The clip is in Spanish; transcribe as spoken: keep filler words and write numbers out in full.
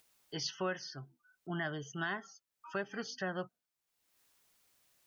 esfuerzo, una vez más, fue frustrado.